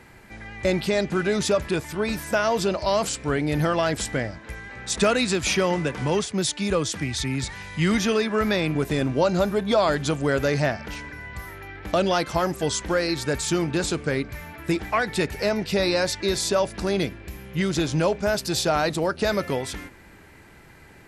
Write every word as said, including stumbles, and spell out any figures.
and can produce up to three thousand offspring in her lifespan. Studies have shown that most mosquito species usually remain within one hundred yards of where they hatch. Unlike harmful sprays that soon dissipate, the Arctic M K S is self-cleaning, uses no pesticides or chemicals,